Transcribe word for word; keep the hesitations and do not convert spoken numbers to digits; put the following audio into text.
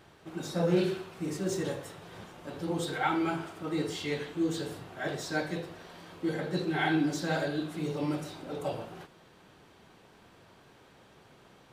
نستضيف في سلسلة الدروس العامة فضيلة الشيخ يوسف علي الساكت يحدثنا عن مسائل في ضمة القبر.